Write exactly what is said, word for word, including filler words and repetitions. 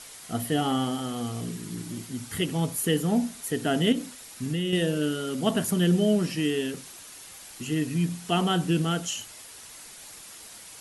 a fait un- une très grande saison cette année. Mais euh, moi, personnellement, j'ai, j'ai vu pas mal de matchs